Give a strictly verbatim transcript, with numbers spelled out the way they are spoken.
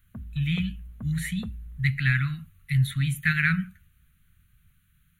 Lil Uzi declaró en su Instagram: